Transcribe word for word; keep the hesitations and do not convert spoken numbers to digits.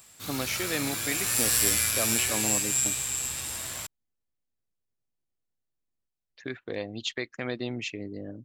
Anlaşıyor ve muhbirlik mi yapıyor? Yanlış anlamadıysam. Tüh be, hiç beklemediğim bir şeydi ya.